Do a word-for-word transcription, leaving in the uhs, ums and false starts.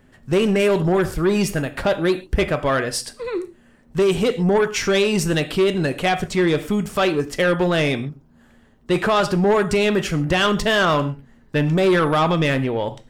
They nailed more threes than a cut-rate pickup artist. They hit more trays than a kid in a cafeteria food fight with terrible aim. They caused more damage from downtown than Mayor Rahm Emanuel.